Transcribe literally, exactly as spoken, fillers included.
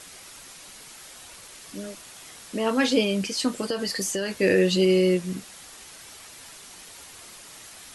Ouais. Mais alors moi j'ai une question pour toi parce que c'est vrai que j'ai